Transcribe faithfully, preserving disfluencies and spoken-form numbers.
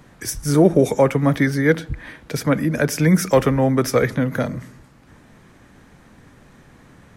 ist so hochautomatisiert, dass man ihn als linksautonom bezeichnen kann.